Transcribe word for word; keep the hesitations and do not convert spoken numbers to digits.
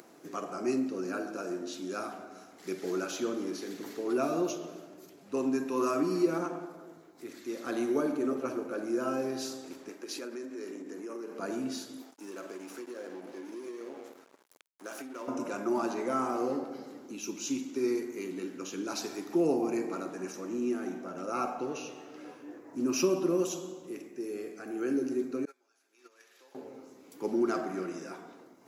departamento de alta densidad de población y de centros poblados, donde todavía, este, al igual que en otras localidades, este, especialmente del interior del país y de la periferia de Montevideo, la fibra óptica no ha llegado y subsiste el, los enlaces de cobre para telefonía y para datos. Y nosotros, este, a nivel del directorio, hemos definido esto como una prioridad.